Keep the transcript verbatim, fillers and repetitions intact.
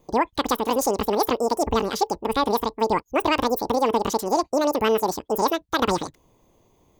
Как участвовать в размещении простым инвесторам и какие популярные ошибки допускают инвесторы в ай пи о. Но сперва по традиции подведем итоги прошедшей недели и наметим план на следующую. Интересно? Тогда поехали.